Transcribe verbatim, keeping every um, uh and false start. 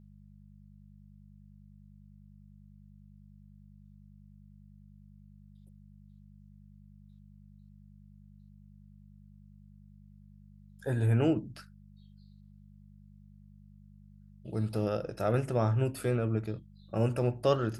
الهنود. وانت اتعاملت مع هنود فين قبل كده؟ او انت مضطر